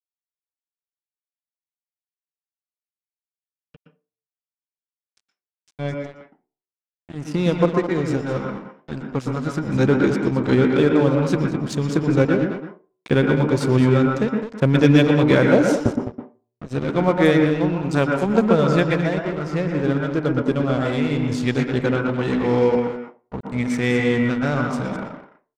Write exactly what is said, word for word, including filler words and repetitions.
Y sí, aparte que, o sea, el personaje secundario que es como que yo, hay otro, bueno, un sec- un secundario, que era como que su ayudante, también tenía como que alas. Se ve como que ningún, o sea, fue un desconocido que nadie conocía y literalmente lo metieron ahí y ni siquiera explicaron cómo llegó, por quién es él, nada, o sea.